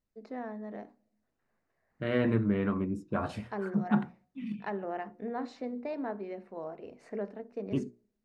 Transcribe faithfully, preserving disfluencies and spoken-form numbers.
del genere. Eh, nemmeno, mi dispiace. Allora, allora, nasce in te ma vive fuori. Se lo trattieni, Sì.